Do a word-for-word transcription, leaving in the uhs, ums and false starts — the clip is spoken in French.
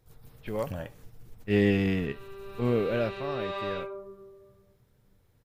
Tu vois. Ouais. Et euh, à la fin, elle était. Euh...